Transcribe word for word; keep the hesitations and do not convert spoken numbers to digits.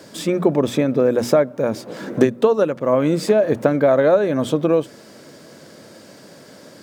cinco por ciento de las actas de toda la provincia están cargadas y nosotros